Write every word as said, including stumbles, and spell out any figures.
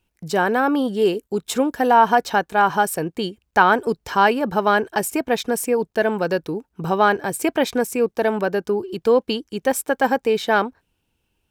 जानामि ये उच्छृङ्खलाः छात्राः सन्ति तान् उत्थाय भवान् अस्य प्रश्नस्य उत्तरं वदतु भवान् अस्य प्रश्नस्य उत्तरं वदतु इतोपि इतस्ततः तेषां